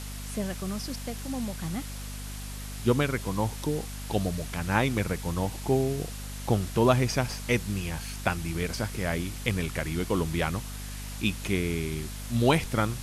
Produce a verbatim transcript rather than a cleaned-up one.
¿Se reconoce usted como mocaná? Yo me reconozco como mocaná y me reconozco con todas esas etnias tan diversas que hay en el Caribe colombiano y que muestran